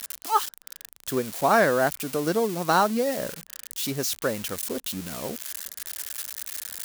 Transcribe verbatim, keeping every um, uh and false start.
Ah, to inquire after the little La Vallière. She has sprained her foot, you know."